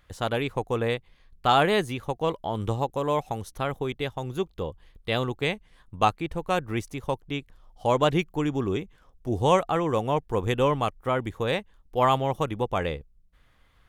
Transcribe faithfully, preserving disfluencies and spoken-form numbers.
পেচাদাৰীসকলে তাৰে যিসকল অন্ধসকলৰ সংস্থাৰ সৈতে সংযুক্ত তেওঁলোকে বাকী থকা দৃষ্টিশক্তিক সৰ্বাধিক কৰিবলৈ পোহৰ আৰু ৰঙৰ প্ৰভেদৰ মাত্ৰাৰ বিষয়ে পৰামৰ্শ দিব পাৰে।